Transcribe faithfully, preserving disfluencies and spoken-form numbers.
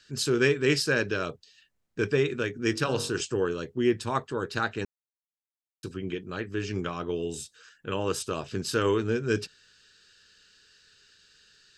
And so they they said uh, that they like they tell us their story. Like, we had talked to our T A C if we can get night vision goggles and all this stuff. And so the, the